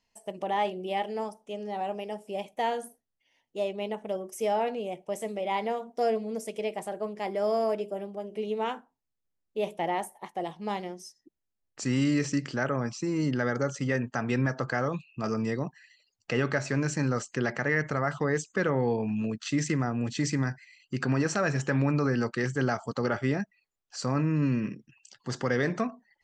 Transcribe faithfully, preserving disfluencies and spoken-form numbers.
temporada de invierno tienden a haber menos fiestas y hay menos producción y después en verano todo el mundo se quiere casar con calor y con un buen clima y estarás hasta las manos. Sí, sí, claro, sí, la verdad sí, ya también me ha tocado, no lo niego, que hay ocasiones en las que la carga de trabajo es, pero muchísima, muchísima. Y como ya sabes, este mundo de lo que es de la fotografía, son, pues por evento.